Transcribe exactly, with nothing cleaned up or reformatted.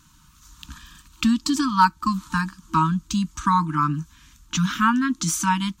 Due to the lack of bug bounty program, Johanna decided